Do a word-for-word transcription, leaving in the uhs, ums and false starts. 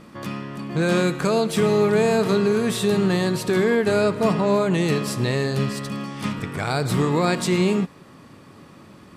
The Cultural Revolution then stirred up a hornet's nest. The gods were watching.